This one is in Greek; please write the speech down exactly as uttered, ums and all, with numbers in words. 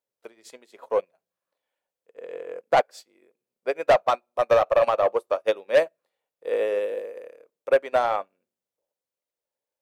τρία και μισό χρόνια. Ε, εντάξει, δεν είναι τα πάντα τα πράγματα όπως τα θέλουμε. Ε, πρέπει να,